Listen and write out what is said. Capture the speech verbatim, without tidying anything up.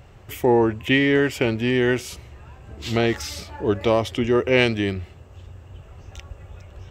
for years and years makes or does to your engine.